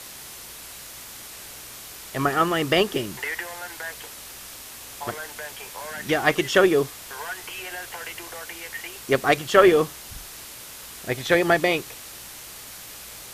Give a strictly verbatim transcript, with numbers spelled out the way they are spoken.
In my online banking. Do you do online banking? Online my, banking, alright. Yeah, I can show you. Run D L L thirty-two dot E X E. Yep, I can show you. I can show you my bank.